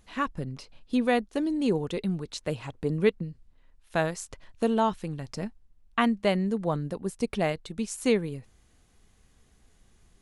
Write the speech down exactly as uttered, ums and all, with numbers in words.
happened, he read them in the order in which they had been written. First the laughing letter, and then the one that was declared to be serious.